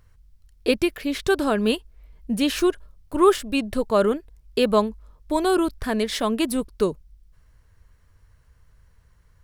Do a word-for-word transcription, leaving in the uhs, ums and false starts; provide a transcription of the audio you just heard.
এটি খ্রিষ্টধর্মে যীশুর ক্রুশবিদ্ধকরণ এবং পুনরুত্থানের সঙ্গে যুক্ত।